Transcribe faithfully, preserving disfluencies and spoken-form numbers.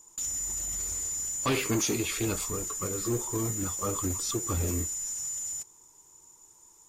Euch wünsche ich viel Erfolg bei der Suche nach euren Superhelden.